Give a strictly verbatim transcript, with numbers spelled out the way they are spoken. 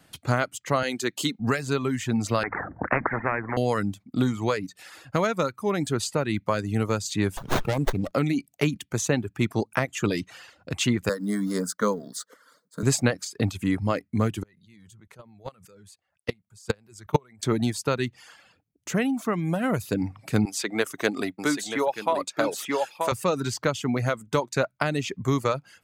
perhaps trying to keep resolutions like exercise more and lose weight. However, according to a study by the University of Scranton, only eight percent of people actually achieve their New Year's goals. So this next interview might motivate you to become one of those eight percent, as according to a new study, training for a marathon can significantly boost significantly your heart health. Your heart. For further discussion, we have Doctor Anish Buva